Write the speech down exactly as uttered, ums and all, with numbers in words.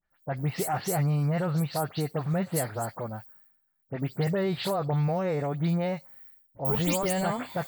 tak by si asi ani nerozmýšľal, či je to v medziach zákona. Keby tebe išlo, alebo mojej rodine o život, no. tak, tak